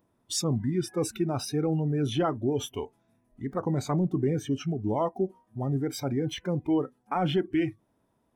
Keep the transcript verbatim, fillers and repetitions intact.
Sambistas que nasceram no mês de agosto. E para começar muito bem esse último bloco, um aniversariante cantor, A G P.